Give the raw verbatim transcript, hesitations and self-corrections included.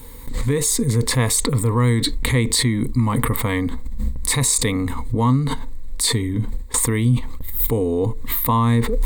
This is a test of the Rode K two microphone. Testing one, two, three, four, five,